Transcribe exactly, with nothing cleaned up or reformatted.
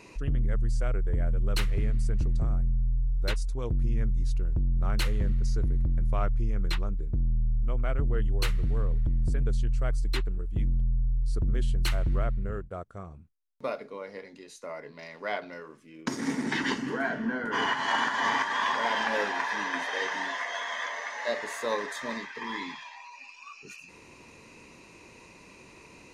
Streaming every Saturday at eleven a m Central Time. That's twelve p m Eastern, nine a m Pacific, and five p m in London. No matter where you are in the world, send us your tracks to get them reviewed. Submissions at rap nerd dot com. About to go ahead and get started, man. Rap Nerd Reviews. Rap Nerd. Rap Nerd Reviews, baby. Episode twenty-three.